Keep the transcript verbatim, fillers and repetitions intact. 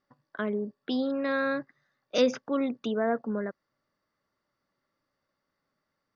alpina es cultivada como la